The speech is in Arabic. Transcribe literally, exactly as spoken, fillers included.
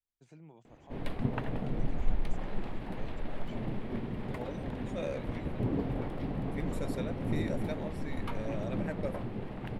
الفيلم ببقى فرحان بيه قد كده حمسني لغاية ما عشان هو في في مسلسلات في افلام قصدي، آه، انا بحب